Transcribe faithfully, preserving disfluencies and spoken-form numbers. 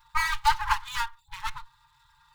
และสถานที่